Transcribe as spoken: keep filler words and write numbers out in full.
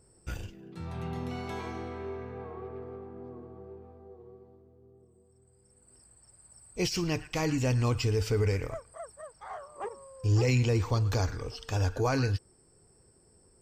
Es una cálida noche de febrero. Leila y Juan Carlos, cada cual en